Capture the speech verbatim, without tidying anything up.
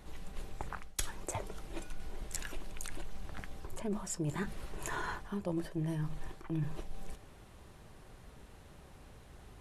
자, 잘 먹었습니다. 아, 너무 좋네요. 음.